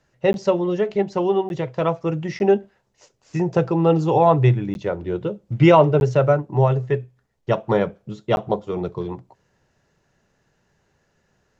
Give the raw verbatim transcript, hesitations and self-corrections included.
Hem savunacak hem savunulmayacak tarafları düşünün. Sizin takımlarınızı o an belirleyeceğim diyordu. Bir anda mesela ben muhalefet yapmaya yapmak zorunda kalıyorum.